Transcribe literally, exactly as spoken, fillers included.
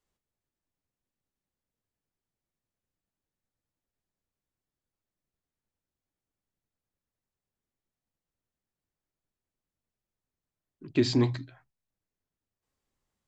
Kesinlikle.